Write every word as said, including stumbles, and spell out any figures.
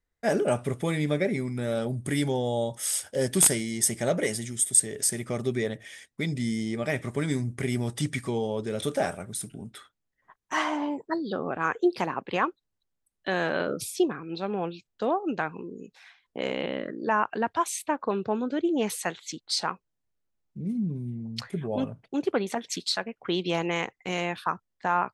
Eh, allora proponimi magari un, un primo... eh, tu sei, sei calabrese, giusto? Se, se ricordo bene. Quindi magari proponimi un primo tipico della tua terra a questo punto. Eh, allora, in Calabria eh, si mangia molto da- eh, la, la pasta con pomodorini e salsiccia. Mm, che Un, buono. un tipo di salsiccia che qui viene eh, fatta